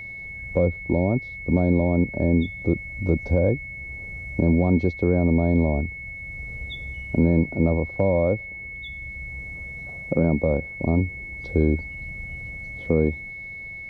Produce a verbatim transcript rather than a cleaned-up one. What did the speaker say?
both lines, the main line and the, the tag, and one just around the main line, and then another five around both. One, two, three,